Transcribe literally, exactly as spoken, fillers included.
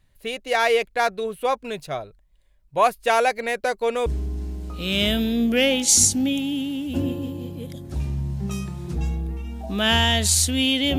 स्थिति आइ एकटा दुःस्वप्न छल। बस चालक ने तऽ कोनो Embrace me, my sweet